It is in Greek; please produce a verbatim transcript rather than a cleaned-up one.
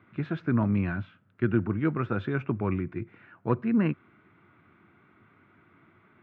της Αστυνομίας και του Υπουργείου Προστασίας του Πολίτη ότι είναι